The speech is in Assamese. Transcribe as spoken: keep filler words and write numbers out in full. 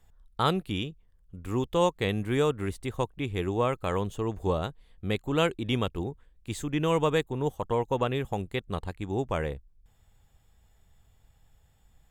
আনকি দ্ৰুত কেন্দ্ৰীয় দৃষ্টিশক্তি হেৰুওৱাৰ কাৰণস্বৰূপ হোৱা মেকুলাৰ ইডিমাতো কিছুদিনৰ বাবে কোনো সতৰ্কবাণীৰ সংকেত নাথাকিবও পাৰে।